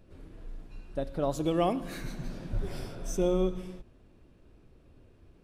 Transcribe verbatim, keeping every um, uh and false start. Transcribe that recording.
That could also go wrong. So